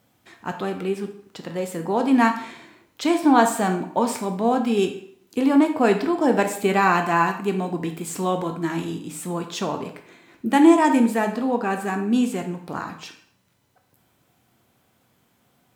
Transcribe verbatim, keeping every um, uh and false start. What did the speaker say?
a to je blizu četrdeset godina, čeznula sam o slobodi ili o nekoj drugoj vrsti rada gdje mogu biti slobodna i, i svoj čovjek. Da ne radim za drugoga za mizernu plaću.